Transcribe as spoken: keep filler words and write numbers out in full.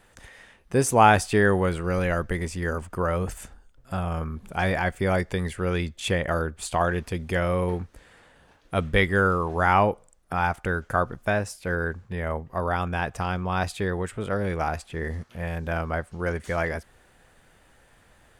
This last year was really our biggest year of growth. Um, I, I feel like things really cha- or started to go a bigger route after Carpet Fest, or, you know, around that time last year, which was early last year. And um, I really feel like that's